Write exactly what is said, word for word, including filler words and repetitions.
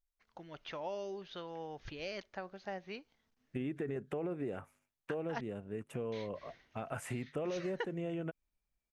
como shows o fiestas o cosas así. Sí, tenía todos los días, todos los días. De hecho, a- a- así todos los días tenía yo una.